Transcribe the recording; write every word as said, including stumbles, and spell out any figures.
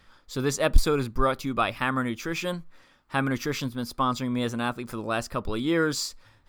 So this episode is brought to you by Hammer Nutrition. Hammer Nutrition has been sponsoring me as an athlete for the last couple of years.